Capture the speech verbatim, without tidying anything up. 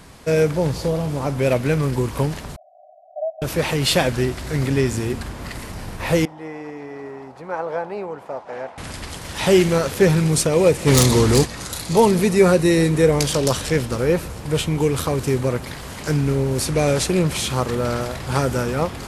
بون صورة معبرة بلا ما نقولكم، في حي شعبي انجليزي، حي لجماع الغني والفقير، حي ما فيه المساواة كما نقولوا. بون الفيديو هذه نديروها ان شاء الله خفيف ظريف باش نقول لخوتي برك انه سبعة وعشرين في الشهر هذايا